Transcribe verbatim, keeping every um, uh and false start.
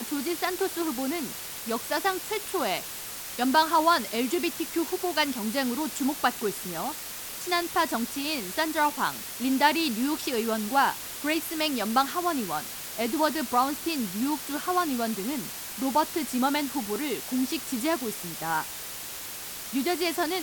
조지 산토스 후보는 역사상 최초의 연방 하원 엘지비티큐 후보 간 경쟁으로 주목받고 있으며 친한파 정치인 산드라 황, 린다리 뉴욕시 의원과 그레이스 맥 연방 하원의원, 에드워드 브라운스틴 뉴욕주 하원의원 등은 로버트 지머맨 후보를 공식 지지하고 있습니다. 뉴저지에서는